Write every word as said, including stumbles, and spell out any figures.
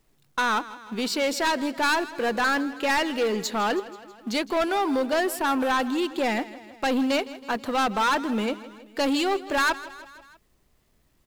आ विशेषाधिकार प्रदान कयल गेल छल जे कोनो मुगल साम्राज्ञीकेँ पहिने अथवा बादमे कहियो प्राप्त